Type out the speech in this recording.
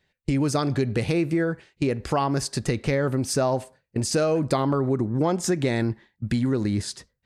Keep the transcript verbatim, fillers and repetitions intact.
He was on good behavior. He had promised to take care of himself. And so Dahmer would once again be released.